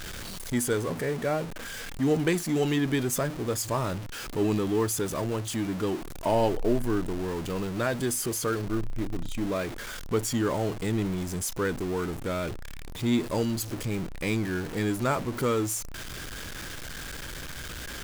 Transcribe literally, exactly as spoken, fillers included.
He says, okay, God, you want basically you want me to be a disciple, that's fine. But when the Lord says, I want you to go all over the world, Jonah, not just to a certain group of people that you like, but to your own enemies and spread the word of God, he almost became anger. And it's not because